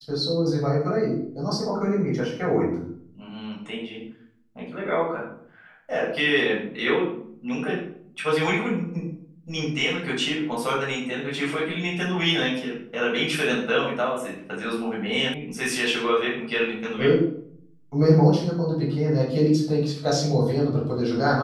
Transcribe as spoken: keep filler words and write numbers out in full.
pessoas e vai por aí. Eu não sei qual que é o limite, acho que é oito. Hum, entendi. É que legal, cara. É, porque eu nunca. Tipo assim, o único Nin- Nintendo que eu tive, console da Nintendo que eu tive foi aquele Nintendo Wii, né? Que era bem diferentão e tal, você fazia os movimentos. Não sei se você já chegou a ver como que era o Nintendo Wii. Eu, o meu irmão tinha quando pequeno, é aquele que você tem que ficar se movendo para poder jogar,